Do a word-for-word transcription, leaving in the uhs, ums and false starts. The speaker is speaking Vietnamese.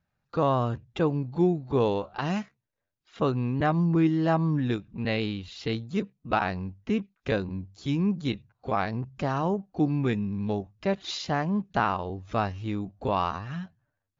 Co trong Google Ads. Phần năm mươi lăm lượt này sẽ giúp bạn tiếp cận chiến dịch quảng cáo của mình một cách sáng tạo và hiệu quả.